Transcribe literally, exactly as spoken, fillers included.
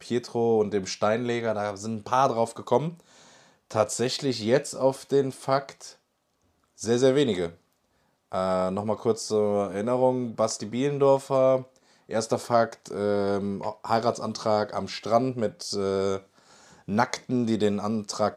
Pietro und dem Steinleger, da sind ein paar drauf gekommen. Tatsächlich jetzt auf den Fakt sehr, sehr wenige. Äh, Nochmal kurz zur Erinnerung, Basti Bielendorfer, erster Fakt, ähm, Heiratsantrag am Strand mit äh, Nackten, die den Antrag